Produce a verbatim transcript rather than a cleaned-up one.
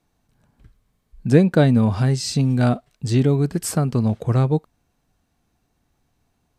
前回の配信が G ログ 哲さんとのコラボ